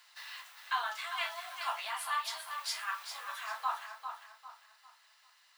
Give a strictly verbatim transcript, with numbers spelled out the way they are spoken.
เอ่อถ้างั้นขออนุญาตทราบชื่อคุณช้างคุณลูกค้าก่อนนะก่อนนะก่อน